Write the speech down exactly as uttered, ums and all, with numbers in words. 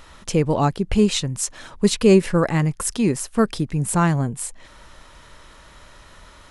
table occupations, which gave her an excuse for keeping silence.